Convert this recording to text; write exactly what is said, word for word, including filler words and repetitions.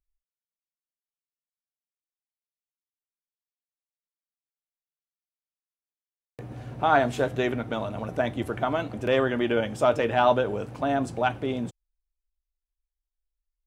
Hi, I'm Chef David McMillan. I want to thank you for coming. Today we're going to be doing sauteed halibut with clams, black beans,